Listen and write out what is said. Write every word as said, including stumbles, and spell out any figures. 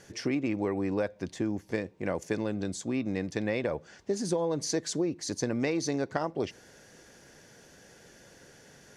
treaty where we let the two, you know, Finland and Sweden into NATO. This is all in six weeks. It's an amazing accomplishment.